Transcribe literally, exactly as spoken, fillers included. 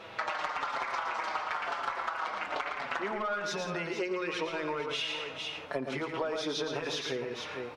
Few words in the English language and few places in history